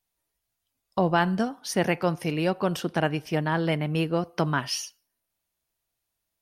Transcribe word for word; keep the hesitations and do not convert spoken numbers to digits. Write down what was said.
Obando se reconcilió con su tradicional enemigo Tomás.